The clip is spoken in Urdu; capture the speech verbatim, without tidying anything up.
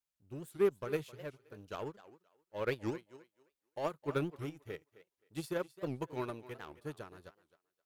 دوسرے بڑے شہر تنجاور، اورئیور اور کوڈنتھئی تھے، جسے اب کمبکونم کے نام سے جانا جاتا ہے۔